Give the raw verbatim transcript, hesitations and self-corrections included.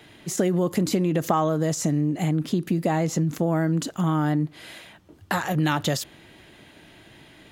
Obviously, we'll continue to follow this and, and keep you guys informed on uh, not just